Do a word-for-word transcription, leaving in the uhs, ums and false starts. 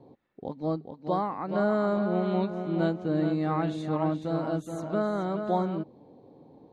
وقطعناهم اثنتي عشرة أسباطا